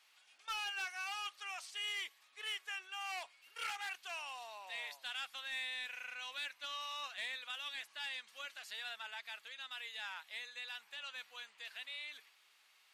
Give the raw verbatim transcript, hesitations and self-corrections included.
¡Málaga otro sí! ¡Grítenlo! ¡Roberto! Testarazo de Roberto. El balón está en puerta. Se lleva además la cartulina amarilla el delantero de Puente Genil.